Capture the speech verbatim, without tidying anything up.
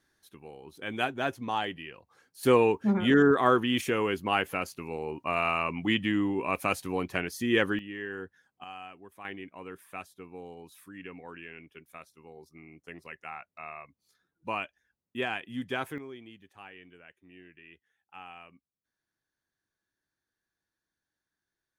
festivals, and that that's my deal. So mm-hmm. your R V show is my festival. Um, we do a festival in Tennessee every year. Uh, we're finding other festivals, freedom-oriented festivals and things like that. Um, but yeah, you definitely need to tie into that community. Um,